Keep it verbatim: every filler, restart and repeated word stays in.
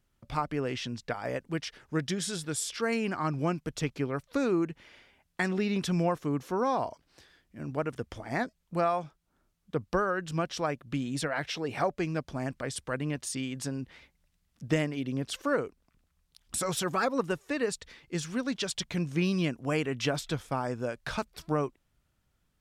a population's diet, which reduces the strain on one particular food and leading to more food for all. And what of the plant? Well, the birds, much like bees, are actually helping the plant by spreading its seeds and then eating its fruit. So survival of the fittest is really just a convenient way to justify the cutthroat